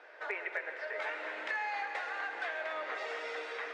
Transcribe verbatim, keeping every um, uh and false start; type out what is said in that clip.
Happy Independence Day.